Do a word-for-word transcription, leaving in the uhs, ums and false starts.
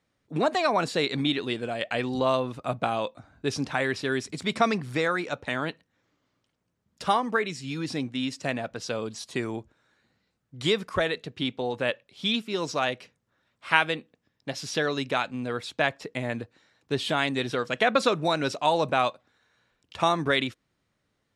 One thing I want to say immediately that I, I love about this entire series, it's becoming very apparent. Tom Brady's using these ten episodes to give credit to people that he feels like haven't necessarily gotten the respect and the shine they deserve. Like episode one was all about Tom Brady